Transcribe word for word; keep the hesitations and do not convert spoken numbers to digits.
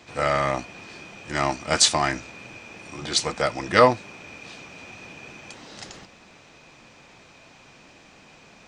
uh, you know, that's fine. We'll just let that one go.